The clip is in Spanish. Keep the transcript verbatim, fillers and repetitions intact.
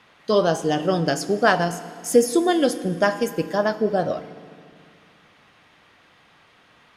Todas las rondas jugadas se suman los puntajes de cada jugador.